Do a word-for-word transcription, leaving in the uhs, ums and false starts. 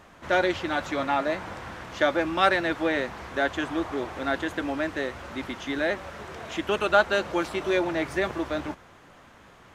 tare și naționale și avem mare nevoie de acest lucru în aceste momente dificile și totodată constituie un exemplu pentru